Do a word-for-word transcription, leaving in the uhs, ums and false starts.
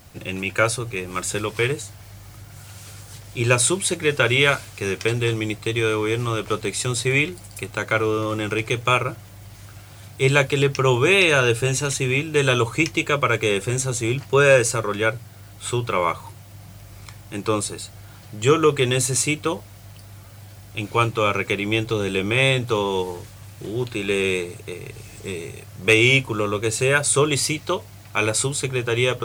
en mi caso, que es Marcelo Pérez, y la subsecretaría, que depende del Ministerio de Gobierno de Protección Civil, que está a cargo de don Enrique Parra, es la que le provee a Defensa Civil de la logística para que Defensa Civil pueda desarrollar su trabajo. Entonces, yo lo que necesito, en cuanto a requerimientos de elementos, útiles, eh, eh, vehículos, lo que sea, solicito a la Subsecretaría de